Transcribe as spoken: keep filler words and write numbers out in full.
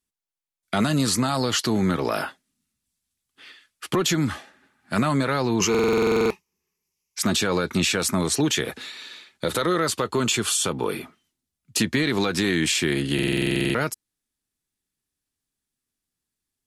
Она не знала, что умерла. Впрочем, она умирала уже сначала от несчастного случая, а второй раз покончив с собой. Теперь владеющая ей